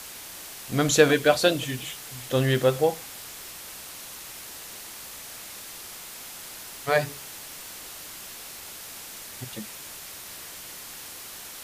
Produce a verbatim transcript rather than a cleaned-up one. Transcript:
Même s'il y avait personne, tu tu- tu t'ennuyais pas trop? Ouais. Ok.